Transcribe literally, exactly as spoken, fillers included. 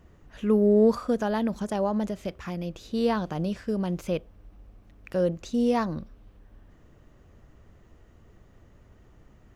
รู้คือตอนแรกหนูเข้าใจว่ามันจะเสร็จภายในเที่ยงแต่นี่คือมันเสร็จเกินเที่ยง